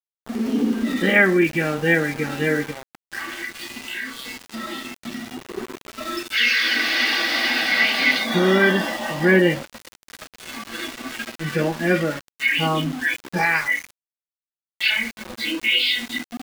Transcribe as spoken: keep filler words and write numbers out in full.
There we go, there we go, there we go. Good riddance. And don't ever come back.